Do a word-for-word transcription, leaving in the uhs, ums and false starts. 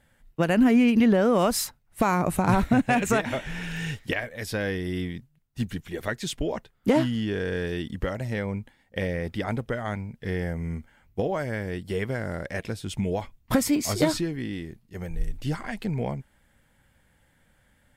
Hvordan har I egentlig lavet os, far og far? altså... ja, ja, altså, de bliver faktisk spurgt ja. i, øh, i børnehaven af de andre børn, øh, hvor er Java og Atlas' mor? Præcis, Og så ja. siger vi, jamen, de har ikke en mor.